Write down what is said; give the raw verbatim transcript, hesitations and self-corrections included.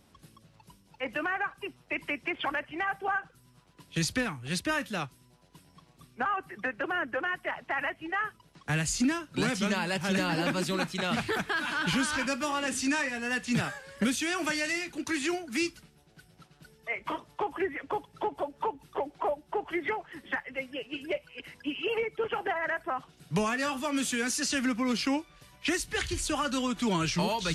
Et demain alors, t'es sur la Tina, toi? J'espère, j'espère être là. Non, de, demain, demain t'es à la Tina? À la Sina? Latina, ouais, bah, Latina, à l'invasion Latina. Je serai d'abord à la Sina et à la Latina. Monsieur, on va y aller, conclusion, vite. Eh, con, conclusion, con, con, con, con, con, conclusion, il, il, il, il est toujours derrière la porte. Bon, allez, au revoir monsieur, ainsi s'achève le Polo Show. J'espère qu'il sera de retour un jour. Oh, bah